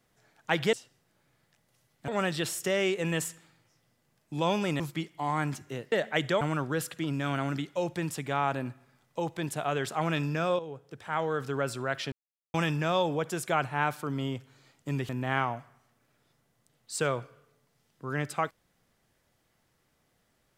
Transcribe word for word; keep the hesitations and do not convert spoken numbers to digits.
I get it. I don't want to just stay in this loneliness, move beyond it. I don't I want to risk being known. I want to be open to God and open to others. I want to know the power of the resurrection. I want to know what does God have for me in the now. So we're going to talk